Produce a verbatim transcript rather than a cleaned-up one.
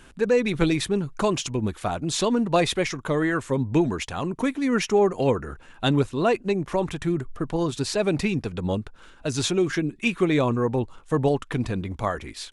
The baby policeman, Constable McFadden, summoned by special courier from Boomerstown, quickly restored order, and with lightning promptitude proposed the seventeenth of the month as a solution equally honourable for both contending parties.